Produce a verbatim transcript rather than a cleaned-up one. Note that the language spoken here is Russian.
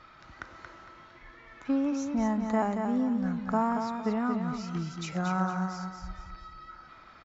песня дави на газ прямо сейчас.